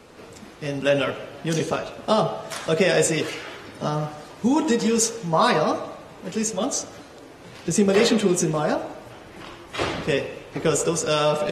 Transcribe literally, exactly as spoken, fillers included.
in Blender Unified. Ah, okay, I see. Uh, who did use Maya at least once? The simulation tools in Maya? Okay, because those are